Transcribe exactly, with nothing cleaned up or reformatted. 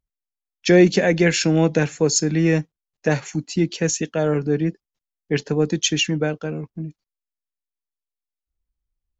جایی که اگر شما در فاصله ده فوتی کسی قرار دارید ارتباط چشمی برقرار کنید.